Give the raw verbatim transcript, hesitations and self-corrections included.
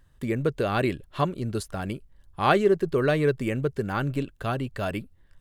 எண்பத்து ஆறில் ஹம் இந்துஸ்தானி, ஆயிரத்து தொள்ளாயிரத்து எண்பத்து நான்கில் காரி காரி,